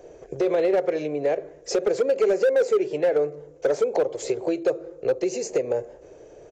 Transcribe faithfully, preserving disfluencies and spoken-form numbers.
De manera preliminar, se presume que las llamas se originaron tras un cortocircuito. Noticias Tema.